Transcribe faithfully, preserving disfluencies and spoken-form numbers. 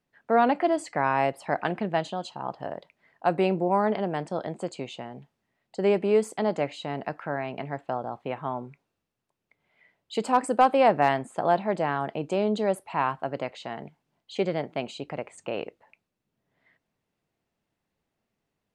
Veronica describes her unconventional childhood of being born in a mental institution to the abuse and addiction occurring in her Philadelphia home. She talks about the events that led her down a dangerous path of addiction she didn't think she could escape.